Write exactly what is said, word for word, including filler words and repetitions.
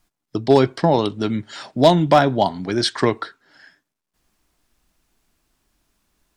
The boy prodded them one by one with his crook.